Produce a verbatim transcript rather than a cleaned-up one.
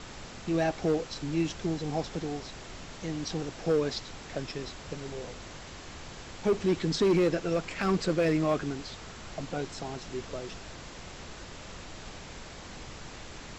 new airports, new schools and hospitals in some of the poorest countries in the world. Hopefully you can see here that there are countervailing arguments on both sides of the equation.